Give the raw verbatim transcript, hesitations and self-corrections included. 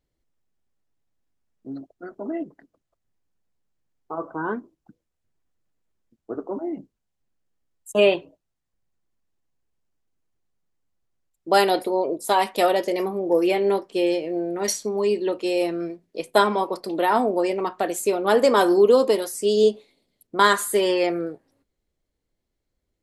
No puedo comer, no Ok. puedo comer. Sí. Bueno, tú sabes que ahora tenemos un gobierno que no es muy lo que mm, estábamos acostumbrados, un gobierno más parecido, no al de Maduro, pero sí más, eh,